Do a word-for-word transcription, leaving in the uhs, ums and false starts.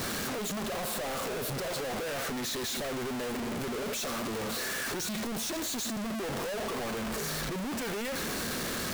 ons moeten afvragen of dat wel de erfenis is waar we mee willen opzadelen. Dus die consensus die moet doorbroken worden. We moeten weer